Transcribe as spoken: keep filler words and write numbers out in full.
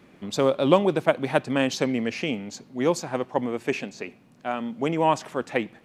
So along with the fact we had to manage so many machines, we also have a problem of efficiency. Um, when you ask for a tape,